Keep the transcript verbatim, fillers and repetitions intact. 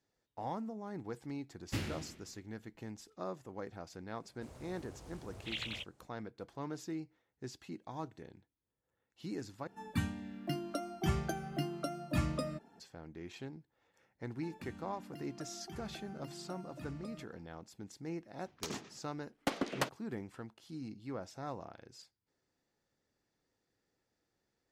On the line with me to discuss the significance of the White House announcement and its implications for climate diplomacy is Pete Ogden. He is vice Foundation, and we kick off with a discussion of some of the major announcements made at this summit, including from key U S allies.